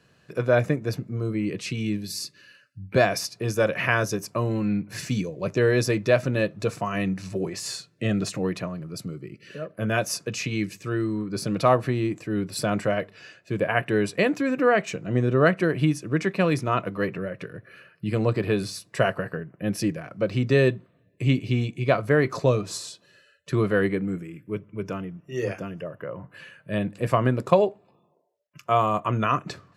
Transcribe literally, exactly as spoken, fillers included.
that I think this movie achieves best is that it has its own feel. Like there is a definite defined voice in the storytelling of this movie. Yep. And that's achieved through the cinematography, through the soundtrack, through the actors, and through the direction. I mean, the director, he's Richard Kelly's not a great director. You can look at his track record and see that. But he did, he he he got very close to a very good movie with, with Donnie yeah. with Donnie Darko. And if I'm in the cult, uh, I'm not.